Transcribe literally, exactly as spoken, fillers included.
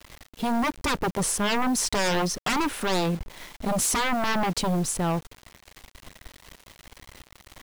He looked up at the solemn stars, unafraid, and so murmured to himself,